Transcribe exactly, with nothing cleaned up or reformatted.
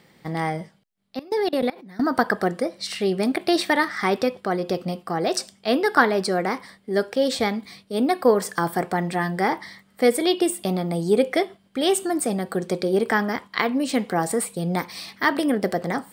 இந்த வீடியோல நாம பார்க்க போறது Sri Venkateswara hitech polytechnic college. இந்த காலேஜோட லொகேஷன், என்ன கோர்ஸ் ஆஃபர் பண்றாங்க, ஃபெசிலிட்டிஸ் என்னென்ன இருக்கு, பிளேஸ்மெண்ட்ஸ் என்ன கொடுத்துட்டு இருக்காங்க, அட்மிஷன் ப்ராசஸ் என்ன அப்படிங்கறத பத்தின